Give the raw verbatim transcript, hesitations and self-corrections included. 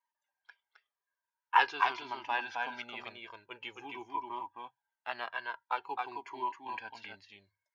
Also sollte man beides kombinieren und die Voodoo-Puppe einer einer Akupunktur unterziehen.